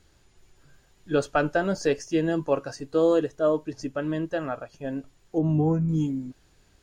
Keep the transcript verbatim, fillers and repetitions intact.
Los pantanos se extienden por casi todo el estado, principalmente en la región homónima.